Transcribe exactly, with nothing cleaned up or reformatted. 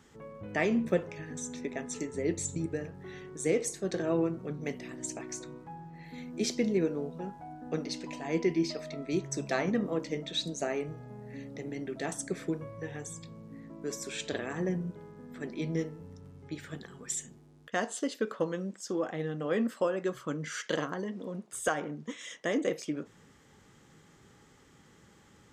Dein Podcast für ganz viel Selbstliebe, Selbstvertrauen und mentales Wachstum. Ich bin Leonore und ich begleite dich auf dem Weg zu deinem authentischen Sein, denn wenn du das gefunden hast, wirst du strahlen von innen wie von außen. Herzlich willkommen zu einer neuen Folge von Strahlen und Sein, dein Selbstliebe.